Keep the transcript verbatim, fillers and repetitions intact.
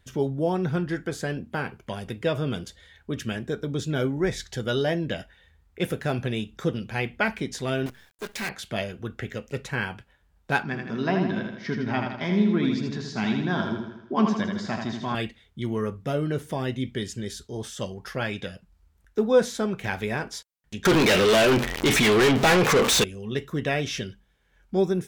were one hundred percent backed by the government, which meant that there was no risk to the lender. If a company couldn't pay back its loan, the taxpayer would pick up the tab. That meant the lender shouldn't have any reason to say no once they were satisfied you were a bona fide business or sole trader. There were some caveats. You couldn't get a loan if you were in bankruptcy or liquidation. More than